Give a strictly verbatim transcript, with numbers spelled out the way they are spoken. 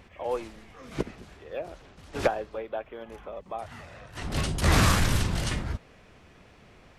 Oh, yeah. This guy is way back here in this uh, box.